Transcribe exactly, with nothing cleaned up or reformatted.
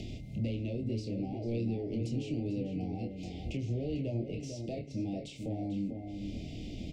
they know this or not, whether they're intentional with it or not. Just really don't expect much from